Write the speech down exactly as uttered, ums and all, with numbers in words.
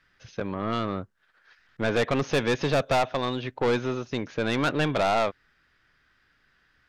essa semana. Mas aí quando você vê, você já tá falando de coisas assim que você nem lembrava.